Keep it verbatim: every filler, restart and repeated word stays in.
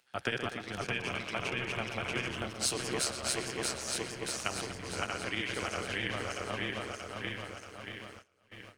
A této týkajú riešila, riešila, riešila, riešila, riešila.